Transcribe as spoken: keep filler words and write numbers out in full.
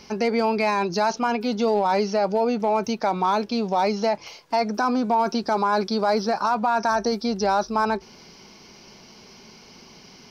जानते भी होंगे। एंड जासमान की जो वॉइस है वो भी बहुत ही कमाल की वॉइस है, एकदम ही बहुत ही कमाल की वॉइस है। अब बात आती है कि जासमान